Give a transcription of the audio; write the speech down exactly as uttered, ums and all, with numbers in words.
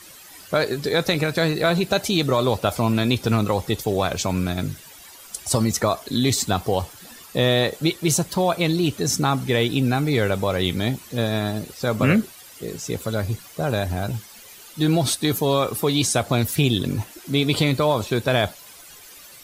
Jag, jag tänker att jag, jag har hittat tio bra låtar från nittonhundraåttiotvå här som, som vi ska lyssna på. Eh, vi, vi ska ta en liten snabb grej innan vi gör det bara, Jimmy. Eh, så jag bara mm. se om jag hittar det här. Du måste ju få, få gissa på en film. Vi, vi kan ju inte avsluta det